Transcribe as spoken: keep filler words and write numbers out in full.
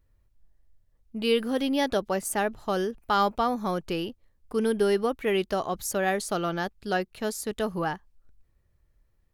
দীৰ্ঘদিনীয়া তপস্যাৰ ফল পাওঁ পাওঁ হওঁতেই কোনো দৈবপ্ৰেৰিত অপ্সৰাৰ ছলনাত লক্ষ্যচ্যুত হোৱা